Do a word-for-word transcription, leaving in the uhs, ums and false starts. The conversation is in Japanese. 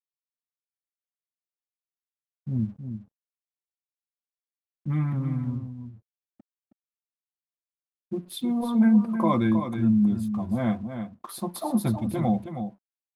うんうん。うーうーん。ん。うちうちはレンタはレンタカーで行くタカーで行くんですかんですかね。ね。草津温草津温泉ってでも泉ってでも